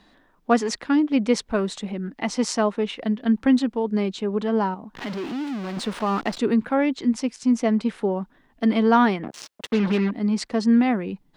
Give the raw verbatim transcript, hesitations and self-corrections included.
was as kindly disposed to him as his selfish and unprincipled nature would allow, and he even went so far as to encourage in sixteen seventy-four an alliance between him and his cousin Mary,